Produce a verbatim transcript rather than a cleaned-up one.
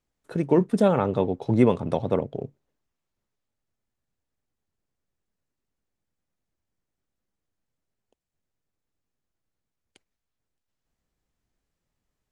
그리 골프장을 안 가고 거기만 간다고 하더라고.